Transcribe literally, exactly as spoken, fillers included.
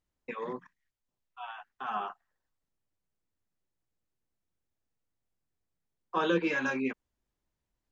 kiểu हाँ, अलग ही अलग ही